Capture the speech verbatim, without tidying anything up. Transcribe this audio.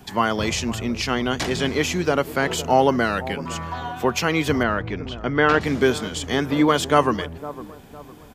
Violations in China is an issue that affects all Americans. For Chinese Americans, American business, and the U S government,